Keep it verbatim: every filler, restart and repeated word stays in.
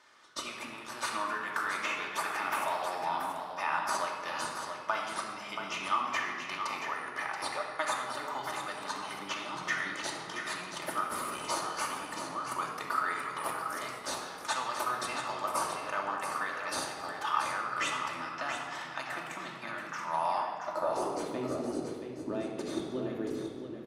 So you can use this in order to create shapes that kind of follow along paths like this by using the hidden geometry to dictate where your paths go. Alright, so another cool thing about using hidden geometry is it gives you different faces that you can work with to create different things. So like for example, let's say that I wanted to create like a single tire or something like that. I could come in here and draw across the spaces, right? Split everything.